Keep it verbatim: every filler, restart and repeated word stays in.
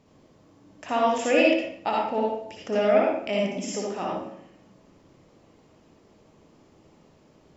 Caltrate, Atopiclair and Isocal.